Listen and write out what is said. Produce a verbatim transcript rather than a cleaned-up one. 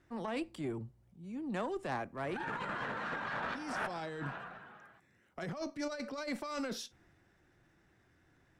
like you. You know that, right? He's fired. I hope you like life on a...